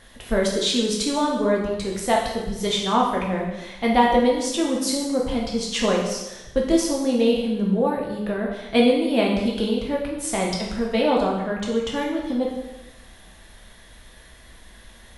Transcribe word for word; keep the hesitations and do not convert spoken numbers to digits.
First, that she was too unworthy to accept the position offered her, and that the minister would soon repent his choice. But this only made him the more eager, and in the end he gained her consent and prevailed on her to return with him at